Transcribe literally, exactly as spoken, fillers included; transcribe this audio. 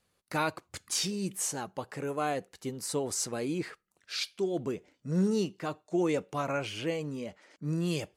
как птица покрывает птенцов своих, чтобы никакое поражение не